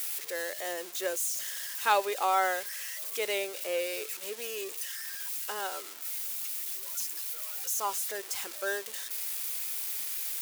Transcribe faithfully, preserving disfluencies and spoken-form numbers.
and just how we are getting a maybe um, softer tempered